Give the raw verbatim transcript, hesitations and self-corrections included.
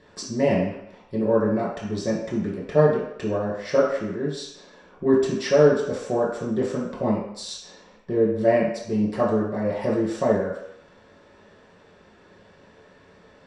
Men, in order not to present too big a target to our sharpshooters, were to charge the fort from different points, their advance being covered by a heavy fire.